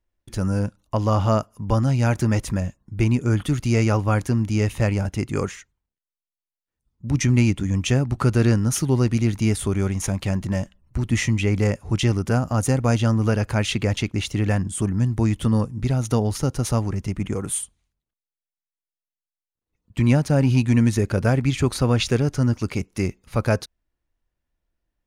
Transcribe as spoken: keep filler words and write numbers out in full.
Şeytanı Allah'a bana yardım etme, beni öldür diye yalvardım diye feryat ediyor. Bu cümleyi duyunca bu kadarı nasıl olabilir diye soruyor insan kendine. Bu düşünceyle Hocalı'da Azerbaycanlılara karşı gerçekleştirilen zulmün boyutunu biraz da olsa tasavvur edebiliyoruz. Dünya tarihi günümüze kadar birçok savaşlara tanıklık etti. Fakat